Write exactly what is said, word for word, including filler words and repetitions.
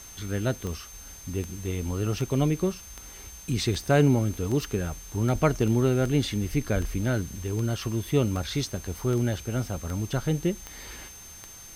relatos de, de modelos económicos y se está en un momento de búsqueda. Por una parte, el muro de Berlín significa el final de una solución marxista que fue una esperanza para mucha gente,